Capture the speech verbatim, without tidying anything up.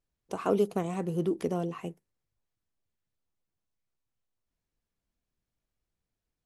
تحاولي تقنعيها بهدوء كده ولا حاجة.